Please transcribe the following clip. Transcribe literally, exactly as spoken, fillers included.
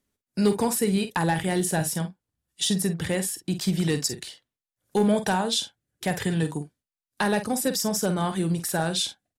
Nos conseillers à la réalisation, Judith Bresse et Kivy Leduc. Au montage, Catherine Legault. À la conception sonore et au mixage,